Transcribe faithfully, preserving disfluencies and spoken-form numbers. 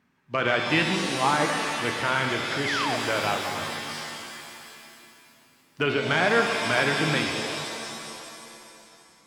But I didn't like the kind of Christian that I was. Does it matter? Matter to me.